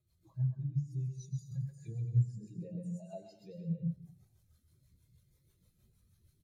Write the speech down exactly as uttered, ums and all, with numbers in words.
kann dies durch Subtraktion des Mittelwerts erreicht werden.